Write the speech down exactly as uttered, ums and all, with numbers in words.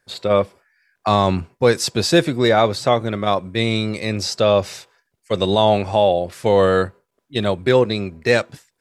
stuff. Um, but specifically, I was talking about being in stuff for the long haul, for, you know, building depth